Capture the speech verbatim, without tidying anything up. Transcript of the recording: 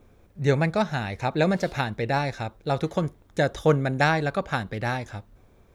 เดี๋ยวมันก็หายครับแล้วมันจะผ่านไปได้ครับเราทุกคนจะทนมันได้แล้วก็ผ่านไปได้ครับ